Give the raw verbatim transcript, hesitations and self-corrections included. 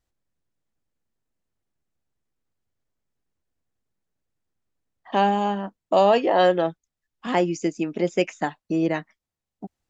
Ah, ay, Ana. Ay, usted siempre se exagera.